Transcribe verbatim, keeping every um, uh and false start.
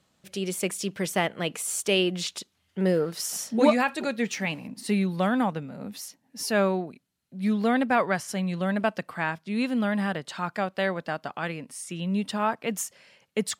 fifty to sixty percent like staged moves. Well, well, you have to go through training. So you learn all the moves. So you learn about wrestling, you learn about the craft. You even learn how to talk out there without the audience seeing you talk. It's it's